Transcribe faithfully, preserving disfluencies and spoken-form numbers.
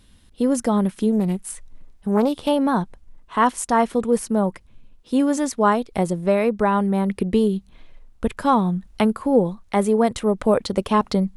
He was gone a few minutes, and when he came up, half stifled with smoke, he was as white as a very brown man could be, but calm and cool as he went to report to the captain.